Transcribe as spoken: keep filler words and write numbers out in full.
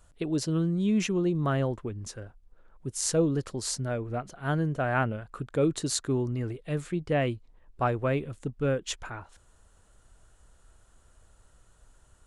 It was an unusually mild winter, with so little snow that Anne and Diana could go to school nearly every day by way of the birch path.